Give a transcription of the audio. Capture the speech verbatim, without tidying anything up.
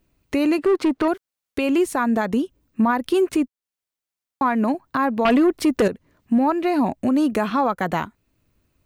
ᱛᱮᱞᱮᱜᱩ ᱪᱤᱛᱟᱹᱨ ᱯᱮᱞᱤ ᱥᱟᱱᱫᱟᱫᱤ, ᱢᱟᱨᱠᱤᱱ ᱪᱤᱛᱟᱹᱨ ᱤᱱᱯᱷᱟᱨᱱᱳ ᱟᱨ ᱵᱚᱞᱤᱣᱩᱰ ᱪᱤᱛᱟᱹᱨ ᱢᱚᱱ ᱨᱮᱦᱚᱸ ᱩᱱᱤᱭ ᱜᱟᱦᱟᱣ ᱟᱠᱟᱫᱟ ᱾